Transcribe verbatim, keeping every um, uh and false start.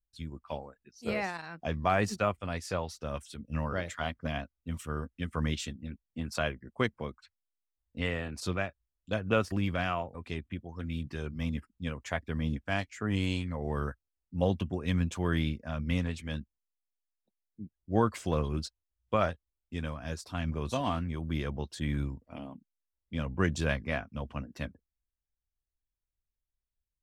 you would call it. It's yeah. I buy stuff and I sell stuff to, in order right. to track that info, information in, inside of your QuickBooks. And so that, that does leave out, okay, people who need to manu- you know, track their manufacturing or multiple inventory uh, management workflows. But, you know, as time goes on, you'll be able to, um, you know, bridge that gap, no pun intended.